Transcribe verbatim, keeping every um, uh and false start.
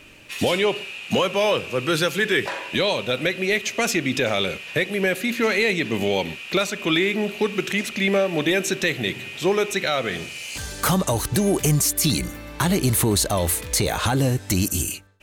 Moin Jupp. Moin Paul, was bist du ja flittig? Ja, das macht mir echt Spaß hier, Bieterhalle. Hätt mich mehr fünf Jahre eher hier beworben. Klasse Kollegen, gut Betriebsklima, modernste Technik. So lässt sich arbeiten. Komm auch du ins Team. Alle Infos auf t h halle punkt d e.